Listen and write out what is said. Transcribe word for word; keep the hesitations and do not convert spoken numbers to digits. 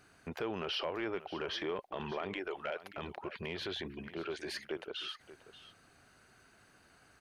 Presenta una sòbria decoració en blanc i daurat amb cornises i motllures discretes.